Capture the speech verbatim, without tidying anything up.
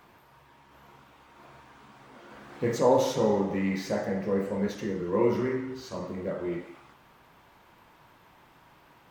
It's also the second joyful mystery of the Rosary, something that we